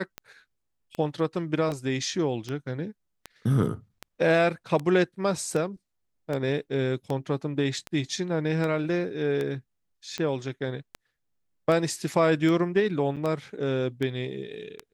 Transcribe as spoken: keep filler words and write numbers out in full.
kontratım biraz değişiyor olacak hani. Hı. Eğer kabul etmezsem hani e, kontratım değiştiği için hani herhalde e, şey olacak yani ben istifa ediyorum değil de onlar e, beni